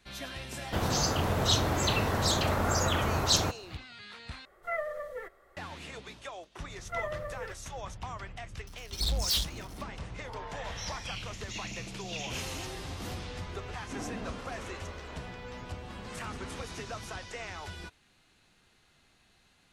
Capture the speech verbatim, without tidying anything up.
Upside down.